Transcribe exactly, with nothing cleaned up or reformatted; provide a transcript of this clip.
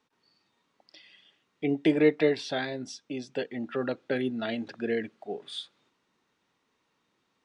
Integrated Science is the introductory ninth grade course.